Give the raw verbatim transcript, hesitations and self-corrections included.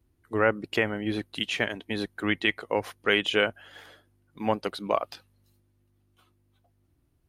Greb became a music teacher and music critic of Prager Montagsbad.